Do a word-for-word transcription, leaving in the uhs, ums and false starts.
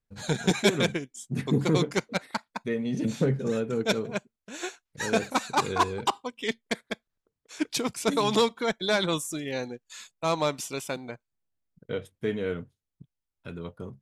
Okuyorum. Evet. Oku oku. Deneyeceğim bakalım, hadi bakalım. Evet. E, Okey. Çok sen onu oku, helal olsun yani. Tamam abi, sıra sende. evet, deniyorum. Hadi bakalım.